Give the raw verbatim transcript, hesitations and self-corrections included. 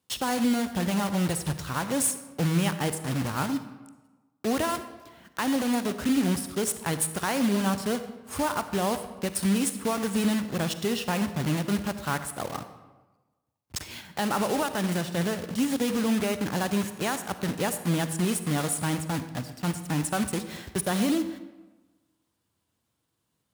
stillschweigende Verlängerung des Vertrages um mehr als ein Jahr oder eine längere Kündigungsfrist als drei Monate vor Ablauf der zunächst vorgesehenen oder stillschweigend verlängerten Vertragsdauer. Ähm, aber Obacht an dieser Stelle, diese Regelungen gelten allerdings erst ab dem ersten März nächsten Jahres, also zweitausendzweiundzwanzig. Bis dahin